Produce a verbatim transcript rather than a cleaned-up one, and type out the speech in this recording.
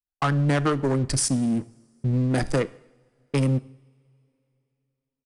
are never going to see method in